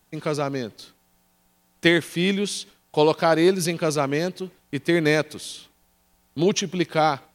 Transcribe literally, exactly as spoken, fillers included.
em casamento, ter filhos, colocar eles em casamento e ter netos, multiplicar.